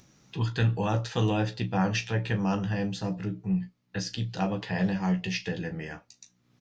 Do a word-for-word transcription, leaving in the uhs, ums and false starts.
Durch den Ort verläuft die Bahnstrecke Mannheim–Saarbrücken, es gibt aber keine Haltestelle mehr.